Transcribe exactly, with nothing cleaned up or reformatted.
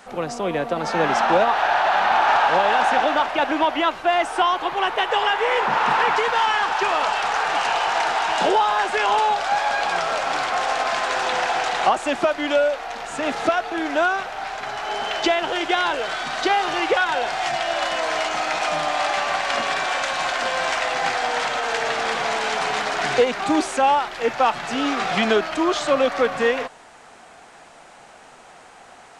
Pour l'instant, il est international espoir. Oh, et là, c'est remarquablement bien fait. Centre pour la tête d'Orlaville et qui marque trois à zéro. Ah, c'est fabuleux. C'est fabuleux. Quel régal. Quel régal. Et tout ça est parti d'une touche sur le côté.